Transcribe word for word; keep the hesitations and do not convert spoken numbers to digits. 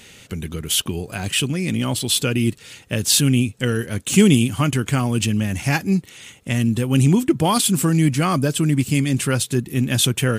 happened to go to school, actually, and he also studied at SUNY or uh, CUNY Hunter College in Manhattan. And uh, when he moved to Boston for a new job, that's when he became interested in esoteric